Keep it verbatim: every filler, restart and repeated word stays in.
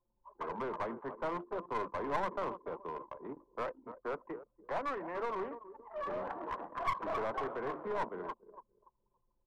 Pero hombre, va a infectar usted a todo el país, va a matar usted a todo el país. ¿Usted que gana dinero, Luis? ¿Usted hace diferencia, hombre?